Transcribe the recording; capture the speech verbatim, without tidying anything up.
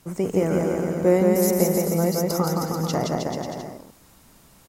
Of the era, Burns spent the most time in jail.